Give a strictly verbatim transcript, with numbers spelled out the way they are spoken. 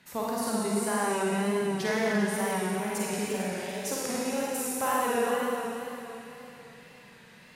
focus on design and journal design in particular. So can you expand a little